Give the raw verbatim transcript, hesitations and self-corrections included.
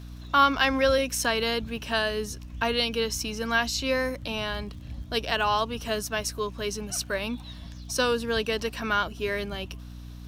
Um, I'm really excited because I didn't get a season last year and like at all because my school plays in the spring. So it was really good to come out here and like